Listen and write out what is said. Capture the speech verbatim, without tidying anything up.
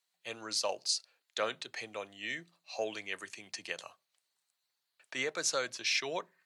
and results don't depend on you holding everything together. The episodes are short